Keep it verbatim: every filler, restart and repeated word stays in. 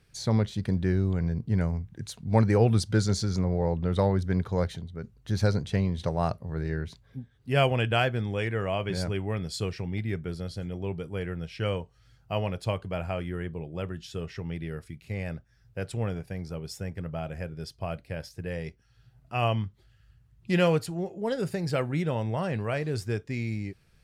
so much you can do. And, you know, it's one of the oldest businesses in the world. There's always been collections, but just hasn't changed a lot over the years. Yeah, I want to dive in later. Obviously, yeah. we're in the social media business, and a little bit later in the show, I want to talk about how you're able to leverage social media, or if you can. That's one of the things I was thinking about ahead of this podcast today. Um, you know, it's w- one of the things I read online, right, is that the